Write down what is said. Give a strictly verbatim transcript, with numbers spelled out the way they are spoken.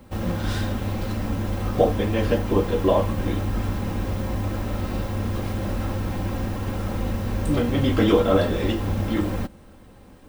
ผมเป็นได้แค่ตัวเดือดร้อนคนอื่นมันไม่มีประโยชน์อะไรเลยที่อยู่